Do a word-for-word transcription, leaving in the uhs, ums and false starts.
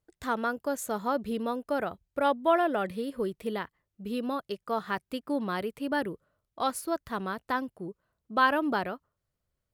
ଅଶ୍ୱତ୍ଥାମାଙ୍କ ସହ ଭୀମଙ୍କର ପ୍ରବଳ ଲଢ଼େଇ ହୋଇଥିଲା, ଭୀମ ଏକ ହାତୀକୁ ମାରିଥିବାରୁ ଅଶ୍ୱତ୍ଥାମା ତାଙ୍କୁ ବାରମ୍ବାର